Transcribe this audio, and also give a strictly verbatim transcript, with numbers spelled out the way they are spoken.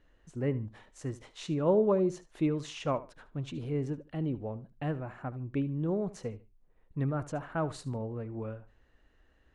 Lynn says she always feels shocked when she hears of anyone ever having been naughty, no matter how small they were.